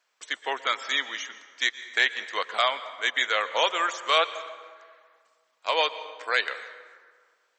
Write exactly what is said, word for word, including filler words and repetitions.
most important thing we should t- take into account, maybe there are others, but how about prayer?